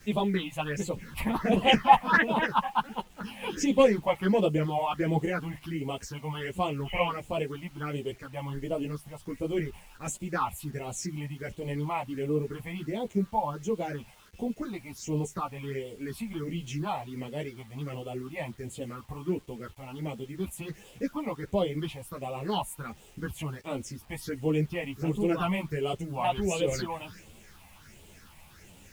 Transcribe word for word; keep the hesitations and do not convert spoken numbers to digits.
ti fa un bis adesso. Sì, poi in qualche modo abbiamo, abbiamo creato il climax, come fanno, provano a fare quelli bravi, perché abbiamo invitato i nostri ascoltatori a sfidarsi tra sigle di cartoni animati, le loro preferite, e anche un po' a giocare con quelle che sono state le, le sigle originali, magari che venivano dall'Oriente insieme al prodotto cartone animato di per sé, e quello che poi invece è stata la nostra versione, anzi spesso e volentieri, la fortunatamente tua, la tua, la tua versione. versione.